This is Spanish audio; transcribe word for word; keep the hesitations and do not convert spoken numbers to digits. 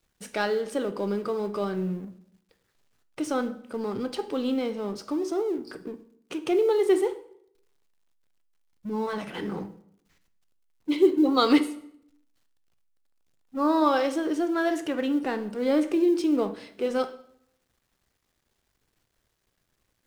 mezcal se lo comen como con... ¿Qué son? Como, no chapulines, o... ¿Cómo son? ¿Qué, qué animal es ese? No, alacrán no. No mames. No, esas, esas madres que brincan, pero ya ves que hay un chingo, que eso...